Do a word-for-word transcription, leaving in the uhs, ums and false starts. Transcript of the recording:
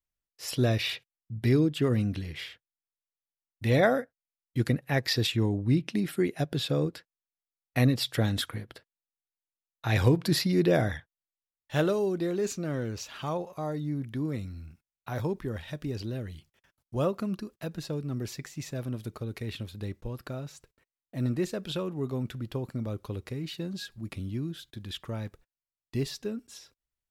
slash build your English. There you can access your weekly free episode and its transcript. I hope to see you there. Hello, dear listeners. How are you doing? I hope you're happy as Larry. Welcome to episode number sixty-seven of the Collocation of the Day podcast. And in this episode, we're going to be talking about collocations we can use to describe distance